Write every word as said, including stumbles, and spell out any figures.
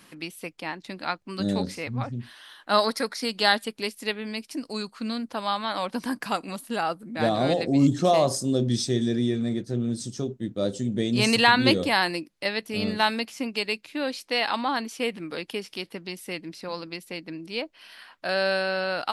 bilsek yani. Çünkü aklımda çok Evet. şey var. E, O çok şeyi gerçekleştirebilmek için uykunun tamamen ortadan kalkması lazım. Ya Yani ama öyle bir uyku şey. aslında bir şeyleri yerine getirmemiz için çok büyük bir çünkü beyni Yenilenmek sıfırlıyor. yani. Evet, Evet. yenilenmek için gerekiyor işte, ama hani şeydim böyle, keşke yetebilseydim, şey olabilseydim diye. Ee,